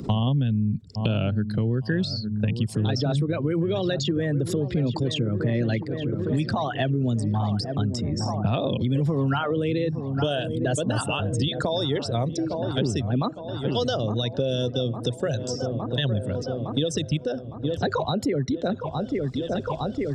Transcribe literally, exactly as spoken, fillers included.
Mom and uh, her coworkers. Uh, Thank you for listening. Hi, Josh. We're gonna, we're gonna let you in the Filipino culture, okay? Like we call everyone's moms aunties. Oh, even if we're not related, but that's but not. That's do you call yours auntie? I've seen my mom. Well, no, like the the the friends, the family friends. You don't say tita? You don't say I call auntie or tita. I call auntie or tita. I call auntie or